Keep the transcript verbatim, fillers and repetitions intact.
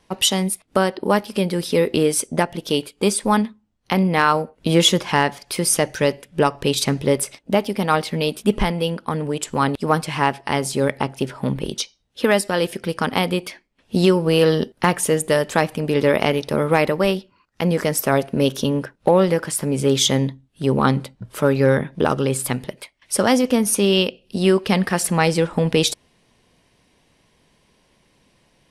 options, but what you can do here is duplicate this one. And now you should have two separate blog page templates that you can alternate depending on which one you want to have as your active homepage. Here as well, if you click on edit, you will access the Thrive Theme Builder editor right away, and you can start making all the customization you want for your blog list template. So as you can see, you can customize your homepage